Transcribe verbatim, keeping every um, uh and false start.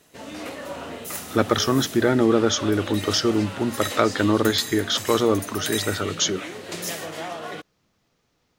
La persona aspirant haurà d'assolir la puntuació d'un punt per tal que no resti exclosa del procés de selecció.